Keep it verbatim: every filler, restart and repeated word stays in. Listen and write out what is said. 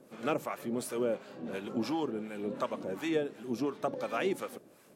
نرفع في مستوى الأجور للطبقة هذه، الأجور طبقة ضعيفة.